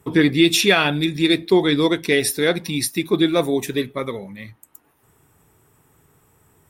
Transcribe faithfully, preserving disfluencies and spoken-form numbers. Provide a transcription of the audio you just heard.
per dieci anni il direttore d'orchestra e artistico della Voce del Padrone.